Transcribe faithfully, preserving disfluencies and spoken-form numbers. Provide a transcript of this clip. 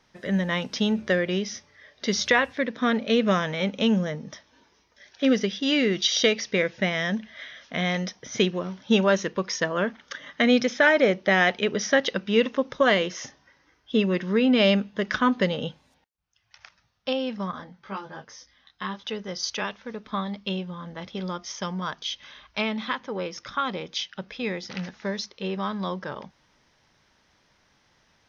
in the nineteen thirties to Stratford-upon-Avon in England. He was a huge Shakespeare fan, and see, well, he was a bookseller, and he decided that it was such a beautiful place, he would rename the company Avon Products after the Stratford-upon-Avon that he loved so much. Anne Hathaway's cottage appears in the first Avon logo.